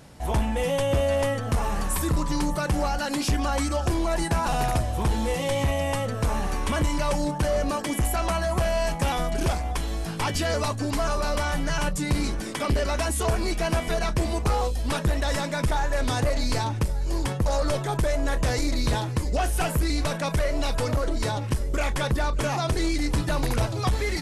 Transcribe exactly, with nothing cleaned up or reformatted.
Vomela sikuti ukadwala nishimairo umwalira. Vomela maninga upema uzisamaleweka. Acheva kumava vanati kambe vakansoni kanafera kumubo. Matenda yanga kale malaria olo kapena dairia wasaziva kapena gonoria brakadabra mambiri tidamula mambiri